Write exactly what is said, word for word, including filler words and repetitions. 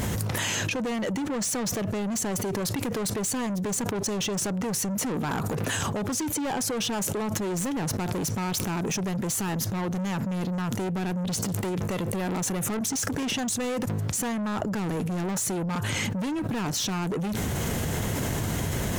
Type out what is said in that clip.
Šodien divos savstarpēji nesaistītos piketos pie Saeimas bija sapulcējušies ap divsimt cilvēku. Opozīcijā esošās Latvijas zaļās partijas pārstāvi šodien pie Saeimas pauda neapmierinātību ar administratīvu teritoriālās reformas izskatīšanas veidu Saeimā galīgajā lasījumā. Viņu prāt šādi